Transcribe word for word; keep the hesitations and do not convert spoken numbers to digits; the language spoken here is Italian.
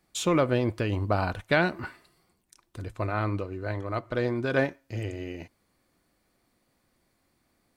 solamente in barca, telefonando vi vengono a prendere e